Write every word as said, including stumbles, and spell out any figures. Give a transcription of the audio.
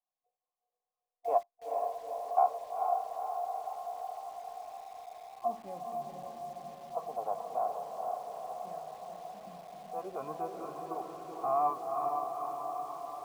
Yeah. Okay, okay. Okay, no, that's that. Yeah. Jadi kan itu dulu. Ah.